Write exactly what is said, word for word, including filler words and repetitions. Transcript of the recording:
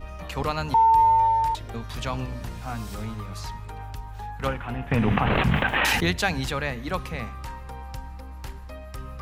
결혼한 부정한 여인이었습니다. 그럴 가능성이 높았습니다. 일 장 이 절에 이렇게